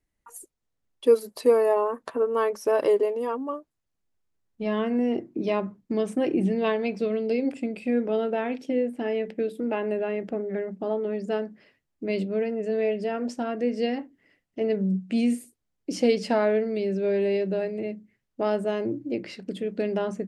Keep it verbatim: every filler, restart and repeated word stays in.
Gözütüyor ya. Kadınlar güzel eğleniyor ama. Yani yapmasına izin vermek zorundayım çünkü bana der ki sen yapıyorsun ben neden yapamıyorum falan, o yüzden mecburen izin vereceğim. Sadece hani biz şey çağırır mıyız böyle, ya da hani bazen yakışıklı çocukların dans